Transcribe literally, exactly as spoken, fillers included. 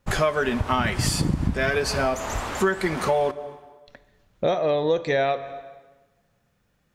covered in ice. That is how freaking cold. Uh-oh, look out.